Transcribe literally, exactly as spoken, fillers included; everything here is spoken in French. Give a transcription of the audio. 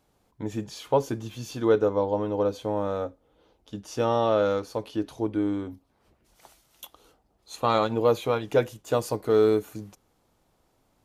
Mais c'est, je pense que c'est difficile ouais, d'avoir vraiment une relation euh, qui tient euh, sans qu'il y ait trop de... Enfin, une relation amicale qui tient sans que